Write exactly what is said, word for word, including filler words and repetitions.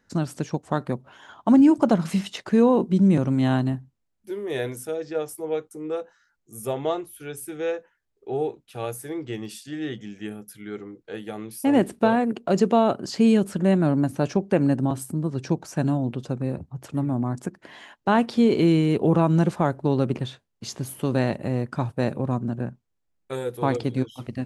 arasında çok fark yok. Ama niye o kadar hafif çıkıyor bilmiyorum yani. Değil mi? Yani sadece aslına baktığımda zaman süresi ve o kasenin genişliğiyle ilgili diye hatırlıyorum. E, yanlışsam Evet burada. ben acaba şeyi hatırlayamıyorum, mesela çok demledim aslında da çok sene oldu tabii, hatırlamıyorum artık. Belki e, oranları farklı olabilir. İşte su ve e, kahve oranları Evet fark ediyor olabilir. olabilir.